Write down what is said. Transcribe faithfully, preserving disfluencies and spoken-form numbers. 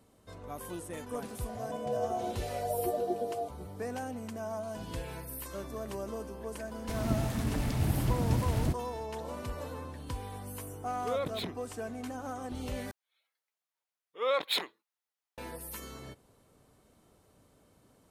bafunse kwa tusonganina pela nina tatwali walo tupozanina oh oh oh ah taposha ni nani